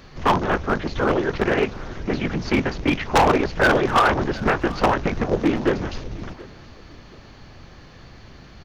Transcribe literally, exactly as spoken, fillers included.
I'm still here today. As you can see, the speech quality is fairly high with this method, so I think it will be in business.